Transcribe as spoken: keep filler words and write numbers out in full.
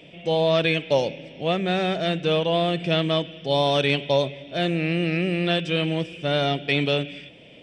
الطارق وما أدراك ما الطارق النجم الثاقب